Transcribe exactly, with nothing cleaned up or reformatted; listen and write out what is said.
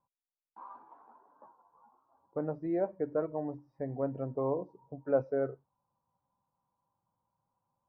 Buenos días, ¿qué tal? ¿Cómo se encuentran todos? Un placer